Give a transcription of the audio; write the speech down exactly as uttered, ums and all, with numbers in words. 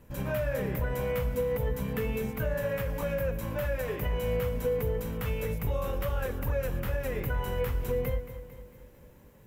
Stay, stay with me. Explore life with me.